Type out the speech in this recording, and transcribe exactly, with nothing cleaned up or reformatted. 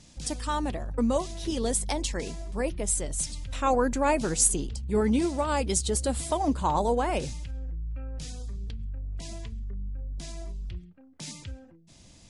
tachometer, remote keyless entry, brake assist, power driver's seat. Your new ride is just a phone call away.